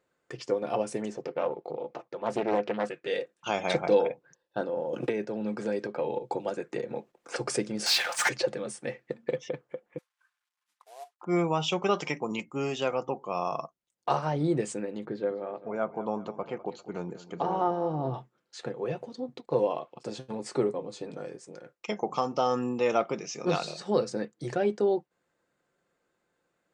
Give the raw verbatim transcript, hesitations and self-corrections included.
適当な合わせ味噌とかをこうパッと混ぜるだけ混ぜて、はいはいはいはい、ちょっとあの冷凍の具材とかをこう混ぜてもう即席味噌汁を作っちゃってますね。僕和食だと結構肉じゃがとかああいいですね、肉じゃが。親子丼とか結構作るんですけど、ああ確かに親子丼とかは私も作るかもしれないですね。結構簡単で楽ですよね、あれ。そうですね、意外と